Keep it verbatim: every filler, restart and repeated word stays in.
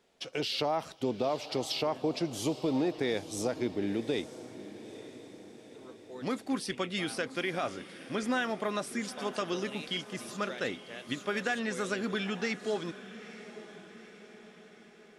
Шах додав, що США хочуть зупинити загибель людей. Ми в курсі подій у секторі Гази. Ми знаємо про насильство та велику кількість смертей. Відповідальність за загибель людей повністю